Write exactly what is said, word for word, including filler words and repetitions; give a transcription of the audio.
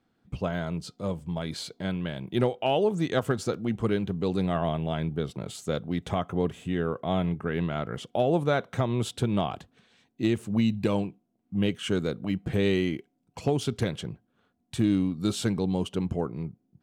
plans of Mice and Men. You know, all of the efforts that we put into building our online business that we talk about here on Gray Matters, all of that comes to naught if we don't make sure that we pay close attention to the single most important